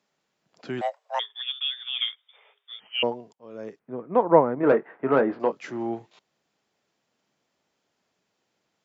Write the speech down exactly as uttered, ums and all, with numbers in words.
So you wrong or like you know not wrong. I mean like you know like it's not true.